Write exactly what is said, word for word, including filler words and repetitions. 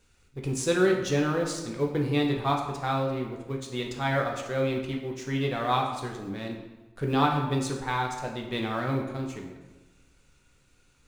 The considerate, generous, and open-handed hospitality with which the entire Australian people treated our officers and men could not have been surpassed had they been our own countrymen.